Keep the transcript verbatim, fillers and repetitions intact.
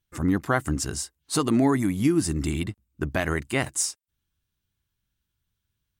from your preferences. So the more you use Indeed, the better it gets.